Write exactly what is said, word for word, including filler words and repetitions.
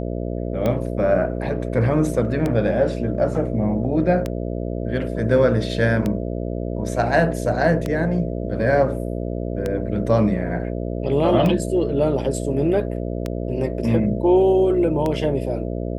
تمام. فحتة الهامستر دي ما بلاقيهاش للأسف موجودة غير في دول الشام، وساعات ساعات يعني بلاقيها في بريطانيا يعني. اللي انا تمام. لاحظته اللي انا لاحظته منك انك بتحب مم. كل ما هو شامي فعلا.